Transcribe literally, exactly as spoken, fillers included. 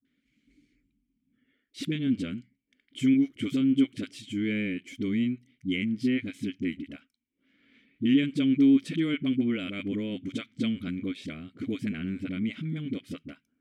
십여 년 전 중국 조선족 자치주의 주도인 옌제 갔을 때 일이다. 일 년 정도 체류할 방법을 알아보러 무작정 간 것이라 그곳엔 아는 사람이 한 명도 없었다.